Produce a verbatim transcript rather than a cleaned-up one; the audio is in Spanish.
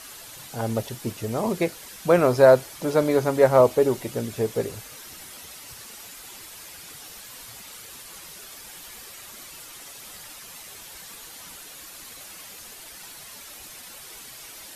A Machu Picchu, ¿no? Ok. Bueno, o sea, tus amigos han viajado a Perú, ¿qué te han dicho de Perú?